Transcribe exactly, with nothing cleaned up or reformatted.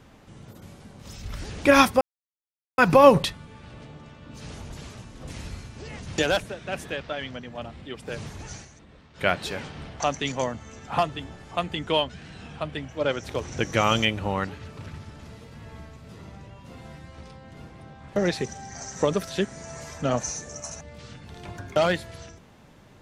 Get off my, my boat! Yeah, that's the, that's the timing when you wanna use the... Gotcha. Hunting horn. Hunting, hunting gong. Hunting, whatever it's called. The gonging horn. Where is he? Front of the ship? No. No, he's